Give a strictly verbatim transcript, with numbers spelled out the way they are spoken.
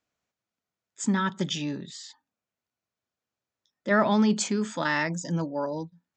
It's not the Jews. There are only two flags in the world,